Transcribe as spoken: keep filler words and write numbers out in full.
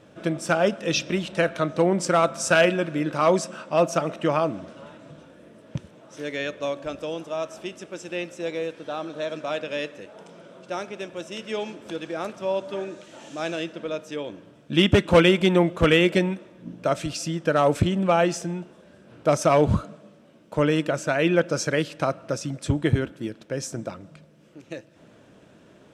Zeit. Es spricht Herr Kantonsrat Seiler-Wildhaus als Sankt Johann. Sehr geehrter Kantonsratsvizepräsident, sehr geehrte Damen und Herren, beide Räte. Ich danke dem Präsidium für die Beantwortung meiner Interpellation. Liebe Kolleginnen und Kollegen, darf ich Sie darauf hinweisen, dass auch Kollege Seiler das Recht hat, dass ihm zugehört wird. Besten Dank.